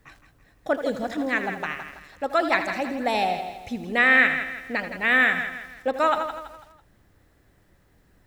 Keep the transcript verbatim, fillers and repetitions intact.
คนอื่นเขาทำงานลำบากแล้วก็อยากจะให้ดูแลผิวหน้าหนังหน้าแล้วก็